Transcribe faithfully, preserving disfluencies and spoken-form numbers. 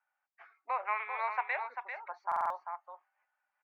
Boh, non, non sapevo che fosse passato.